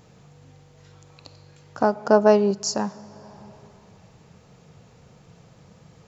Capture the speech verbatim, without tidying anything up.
как говорится